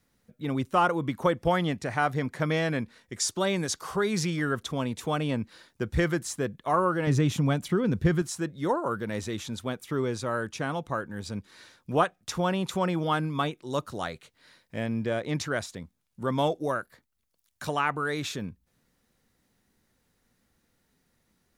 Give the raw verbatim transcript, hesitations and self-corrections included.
You know, we thought it would be quite poignant to have him come in and explain this crazy year of twenty twenty and the pivots that our organization went through and the pivots that your organizations went through as our channel partners and what twenty twenty-one might look like. And uh, interesting, remote work, collaboration,